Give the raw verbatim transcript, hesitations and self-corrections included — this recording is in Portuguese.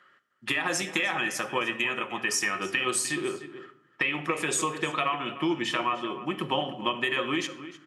guerras internas, sacou? Ali dentro acontecendo. Eu tenho, eu tenho um professor que tem um canal no YouTube chamado, muito bom, o nome dele é Luiz,